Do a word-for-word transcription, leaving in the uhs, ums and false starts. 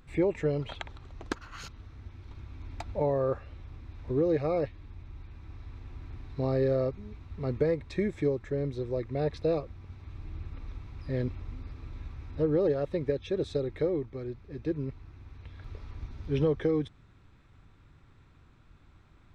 fuel trims are really high. My uh, my bank two fuel trims have like maxed out, and that really, I think that should have set a code, but it, it didn't. There's no codes.